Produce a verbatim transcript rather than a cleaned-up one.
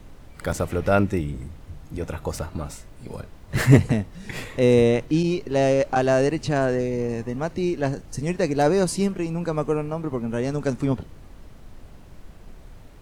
casa flotante y, y otras cosas más igual. eh, y la, a la derecha de, del Mati, la señorita que la veo siempre y nunca me acuerdo el nombre porque en realidad nunca fuimos